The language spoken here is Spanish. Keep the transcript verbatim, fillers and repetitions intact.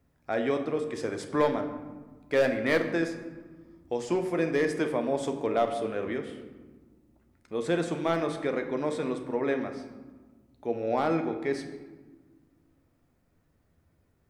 Hay otros que se desploman, quedan inertes o sufren de este famoso colapso nervioso. Los seres humanos que reconocen los problemas como algo que es